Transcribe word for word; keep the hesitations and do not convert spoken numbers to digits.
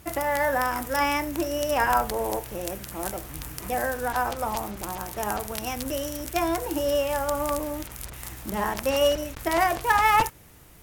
เธอละแลนที่อาโบเกตขอดอกเดอร์ลอนบาดาเวนดีเดนฮิล The days that